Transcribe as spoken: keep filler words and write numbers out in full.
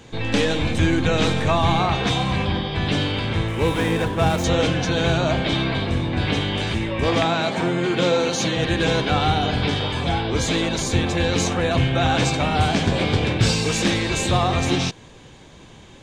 Into the car will be the passenger. We'll ride through the city tonight. We'll see the city strip by its time. We'll see the stars.